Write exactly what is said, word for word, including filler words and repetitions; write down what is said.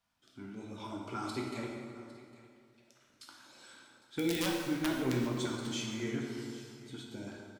En har en plastic tape. So yeah, we've not really much else to show you. Just uh,